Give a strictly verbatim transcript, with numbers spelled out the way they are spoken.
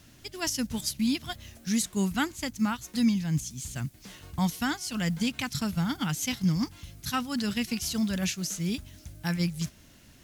et doit se poursuivre jusqu'au vingt-sept mars deux mille vingt-six. Enfin, sur la D quatre-vingts à Cernon, travaux de réfection de la chaussée avec vitesse